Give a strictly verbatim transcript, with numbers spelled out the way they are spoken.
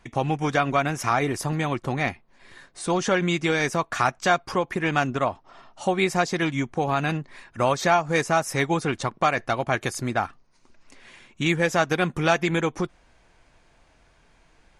법무부 장관은 사일 성명을 통해 소셜미디어에서 가짜 프로필을 만들어 허위 사실을 유포하는 러시아 회사 세 곳을 적발했다고 밝혔습니다. 이 회사들은 블라디미르 푸틴